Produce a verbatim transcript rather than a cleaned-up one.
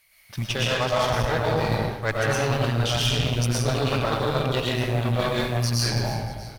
Отмечая важность работы, в отделе нашей жизни доставали подходом к ядерному добавленному циклу.